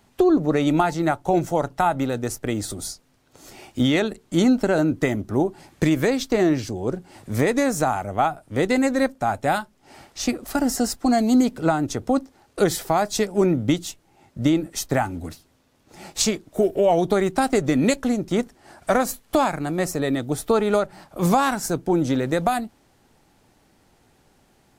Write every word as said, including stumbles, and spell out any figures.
tulbure imaginea confortabilă despre Iisus. El intră în templu, privește în jur, vede zarva, vede nedreptatea și, fără să spună nimic la început, își face un bici din ștreanguri. Și cu o autoritate de neclintit, răstoarnă mesele negustorilor, varsă pungile de bani